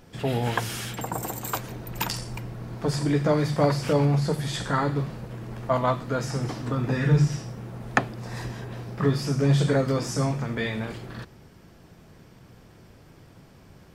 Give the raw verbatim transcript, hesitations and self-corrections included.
por possibilitar um espaço tão sofisticado ao lado dessas bandeiras para os estudantes de graduação também, né?